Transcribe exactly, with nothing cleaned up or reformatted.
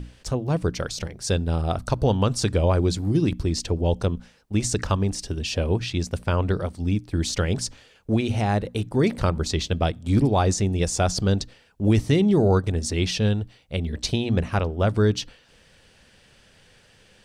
to leverage our strengths. And uh, a couple of months ago, I was really pleased to welcome Lisa Cummings to the show. She is the founder of Lead Through Strengths. We had a great conversation about utilizing the assessment within your organization and your team and how to leverage